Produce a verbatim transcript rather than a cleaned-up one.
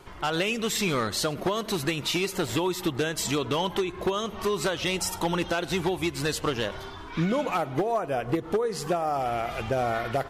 Além do senhor, são quantos dentistas ou estudantes de odonto e quantos agentes comunitários envolvidos nesse projeto? No, agora, depois da, da, da